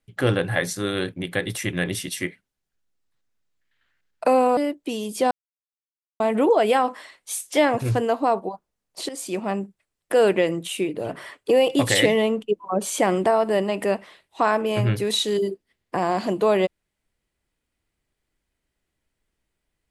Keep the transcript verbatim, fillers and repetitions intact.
一个人还是你跟一群人一起去？呃，比较，呃，如果要这样分的话，我是喜欢个人去的，因为一群 OK，人给我想到的那个画面嗯哼，就是，啊、很多人